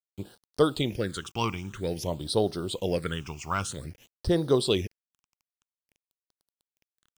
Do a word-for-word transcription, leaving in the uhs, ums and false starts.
thirteen planes exploding, twelve zombie soldiers, eleven angels wrestling, ten ghostly